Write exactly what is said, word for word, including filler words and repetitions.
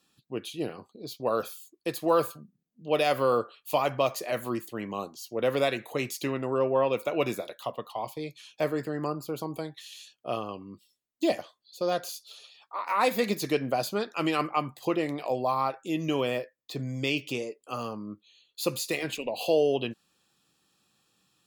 which, you know, is worth, it's worth whatever, five bucks every three months, whatever that equates to in the real world. If that, what is that, a cup of coffee every three months or something? Um, yeah. So that's, I think it's a good investment. I mean, I'm, I'm putting a lot into it to make it um, substantial to hold and